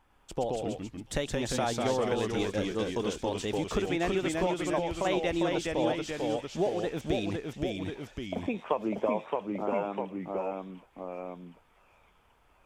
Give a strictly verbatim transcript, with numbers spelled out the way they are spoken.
sportsman, taking aside your ability at the other sports. If you could have been any other sportsman, not played any other sport, what would it have been? I think probably golf. Probably golf. Probably golf.